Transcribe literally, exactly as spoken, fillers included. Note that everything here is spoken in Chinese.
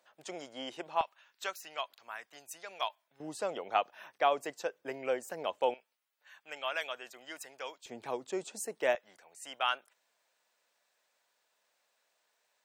中意以 hip hop、爵士樂同埋電子音樂互相融合，交織出另類新樂風。另外咧，我哋仲邀請到全球最出色嘅兒童詩班。